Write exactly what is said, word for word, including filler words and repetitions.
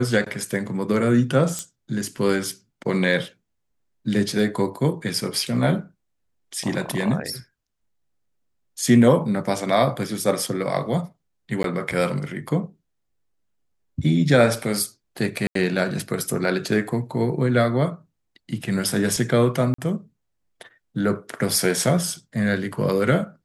ya que estén como doraditas, les puedes poner leche de coco, es opcional, si la Ay, tienes. Si no, no pasa nada, puedes usar solo agua, igual va a quedar muy rico. Y ya después de que le hayas puesto la leche de coco o el agua y que no se haya secado tanto, lo procesas en la licuadora